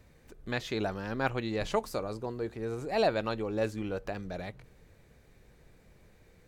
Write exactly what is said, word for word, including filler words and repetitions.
mesélem el, mert hogy ugye sokszor azt gondoljuk, hogy ez az eleve nagyon lezüllött emberek